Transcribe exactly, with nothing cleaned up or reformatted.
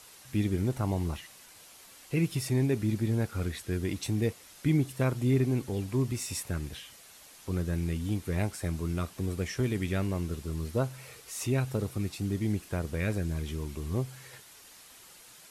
birbirini tamamlar. Her ikisinin de birbirine karıştığı ve içinde bir miktar diğerinin olduğu bir sistemdir. Bu nedenle Yin ve Yang sembolünü aklımızda şöyle bir canlandırdığımızda siyah tarafın içinde bir miktar beyaz enerji olduğunu,